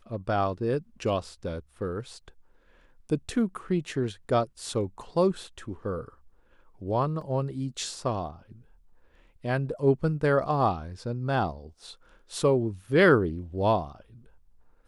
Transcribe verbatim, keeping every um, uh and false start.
about it just at first. The two creatures got so close to her, one on each side, and opened their eyes and mouths so very wide,